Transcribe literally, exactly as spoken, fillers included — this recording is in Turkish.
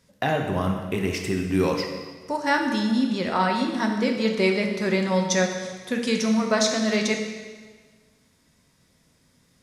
Erdoğan eleştiriliyor. Bu hem dini bir ayin hem de bir devlet töreni olacak. Türkiye Cumhurbaşkanı Recep